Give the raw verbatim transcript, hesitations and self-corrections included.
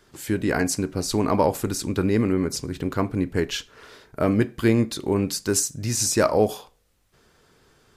für die einzelne Person, aber auch für das Unternehmen, wenn man jetzt in Richtung Company Page äh, mitbringt und das dieses Jahr auch